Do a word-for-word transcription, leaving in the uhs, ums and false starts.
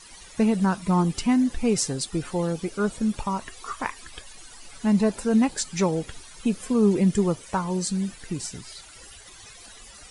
They had not gone ten paces before the earthen pot cracked, and at the next jolt he flew into a thousand pieces.